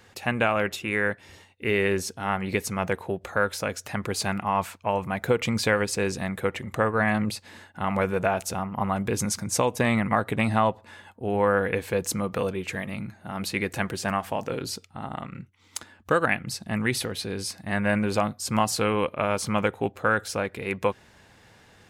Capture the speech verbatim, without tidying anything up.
ten dollars tier is um, you get some other cool perks like ten percent off all of my coaching services and coaching programs, um, whether that's um, online business consulting and marketing help, or if it's mobility training. Um, so you get ten percent off all those um, programs and resources. And then there's some also uh, some other cool perks like a book